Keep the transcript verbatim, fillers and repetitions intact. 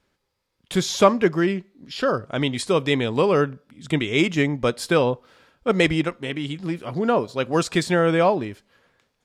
to some degree, sure. I mean, you still have Damian Lillard. He's going to be aging, but still, but maybe you don't, maybe he leaves. Who knows? Like, worst case scenario, they all leave.